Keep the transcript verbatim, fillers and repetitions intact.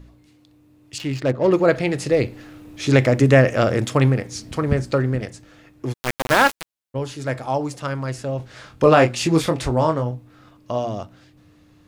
she's like, oh, look what I painted today. She's like, I did that uh, in twenty minutes, twenty minutes, thirty minutes. It was like math, bro. She's like, I always time myself. But like, she was from Toronto. Uh,